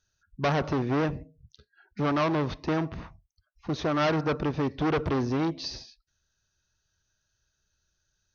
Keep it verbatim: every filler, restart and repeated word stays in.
Barra T V, Jornal Novo Tempo, funcionários da Prefeitura presentes.